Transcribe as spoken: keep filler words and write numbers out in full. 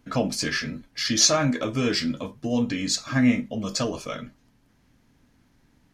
the competition, she sang a version of Blondie's "Hanging on the Telephone".